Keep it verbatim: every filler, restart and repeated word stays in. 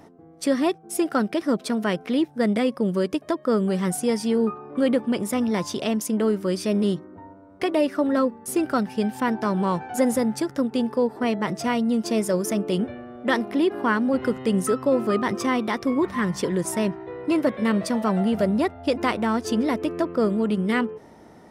Chưa hết, Shin còn kết hợp trong vài clip gần đây cùng với TikToker người Hàn Seoju, người được mệnh danh là chị em sinh đôi với Jennie. Cách đây không lâu, Shin còn khiến fan tò mò dần dần trước thông tin cô khoe bạn trai nhưng che giấu danh tính. Đoạn clip khóa môi cực tình giữa cô với bạn trai đã thu hút hàng triệu lượt xem. Nhân vật nằm trong vòng nghi vấn nhất hiện tại đó chính là TikToker Ngô Đình Nam.